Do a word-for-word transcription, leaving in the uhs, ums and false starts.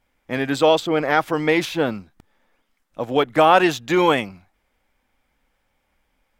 And it is also an affirmation of what God is doing